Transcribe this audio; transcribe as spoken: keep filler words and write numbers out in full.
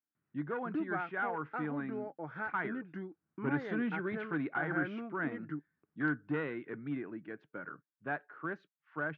You go into your shower feeling tired, but as soon as you reach for the Irish Spring, your day immediately gets better. That crisp, fresh